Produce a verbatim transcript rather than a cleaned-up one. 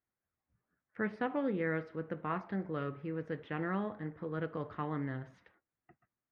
For several years with the "Boston Globe" he was a general and political columnist.